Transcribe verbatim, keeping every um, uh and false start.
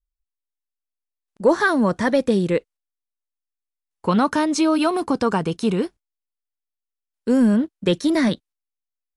ご飯を食べている。この漢字を読むことができる？ううん、できない。